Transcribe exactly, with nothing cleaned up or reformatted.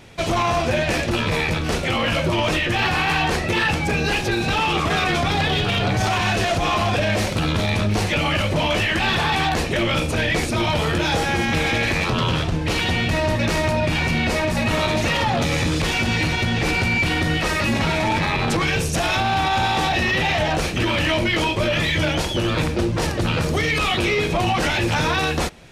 We gonna keep on right now.